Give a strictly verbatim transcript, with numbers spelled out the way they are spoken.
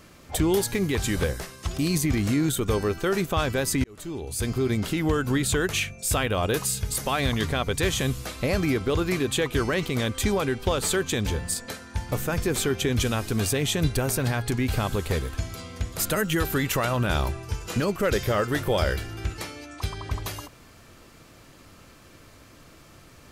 Tools can get you there. Easy to use with over thirty-five S E O tools, including keyword research, site audits, spy on your competition, and the ability to check your ranking on two hundred plus search engines. Effective search engine optimization doesn't have to be complicated. Start your free trial now. No credit card required.